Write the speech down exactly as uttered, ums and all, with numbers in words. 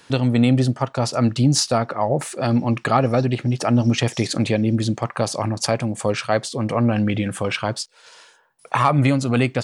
Wir nehmen diesen Podcast am Dienstag auf ähm, und gerade weil du dich mit nichts anderem beschäftigst und ja neben diesem Podcast auch noch Zeitungen vollschreibst und Online-Medien vollschreibst, haben wir uns überlegt, dass